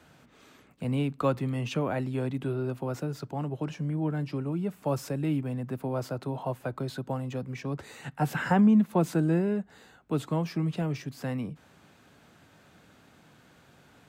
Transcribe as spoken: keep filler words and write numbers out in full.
یعنی گادوین منشا و علیاری دو تا دفاع وسط سپاهان رو به خودشون میبردن جلو، یه فاصله ای بین دفاع وسط و هافبک‌های سپاهان ایجاد میشد. از همین فاصله بازیکن‌ها شروع می‌کردن به شوت زنی.